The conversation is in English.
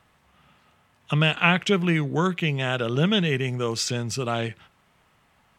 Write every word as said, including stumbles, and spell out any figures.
I'm actively working at eliminating those sins that I